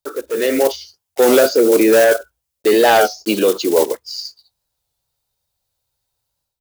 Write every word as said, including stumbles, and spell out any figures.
que tenemos con la seguridad de las y los chihuahuas.